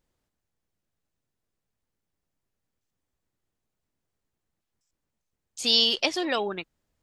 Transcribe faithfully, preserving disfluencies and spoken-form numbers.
Sí, eso es lo único.